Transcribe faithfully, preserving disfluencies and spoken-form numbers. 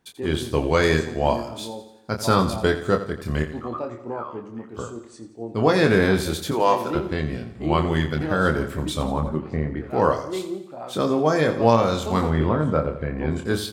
is the way it was. That sounds a bit cryptic to me. The way it is is too often opinion, one we've inherited from someone who came before us. So the way it was when we learned that opinion is